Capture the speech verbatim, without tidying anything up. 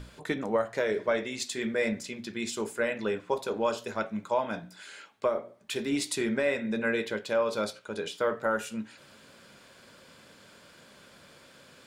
Couldn't work out why these two men seemed to be so friendly and what it was they had in common. But to these two men, the narrator tells us, because it's third person,